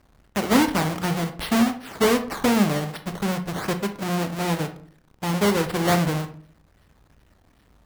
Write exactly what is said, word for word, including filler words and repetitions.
At one time, I had two freight train legs between the Pacific and the Atlantic on their way to London.